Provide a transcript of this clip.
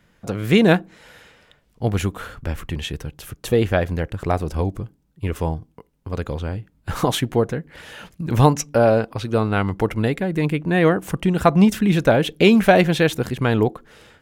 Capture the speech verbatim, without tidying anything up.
Te winnen op bezoek bij Fortuna Sittard voor twee vijfendertig. Laten we het hopen. In ieder geval wat ik al zei als supporter. Want uh, als ik dan naar mijn portemonnee kijk, denk ik... nee hoor, Fortuna gaat niet verliezen thuis. één vijfenzestig is mijn lok.